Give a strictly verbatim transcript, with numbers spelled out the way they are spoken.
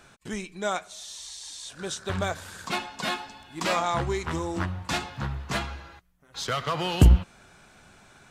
Beat Nuts, Mister Meth. You know how we do. Se acabó.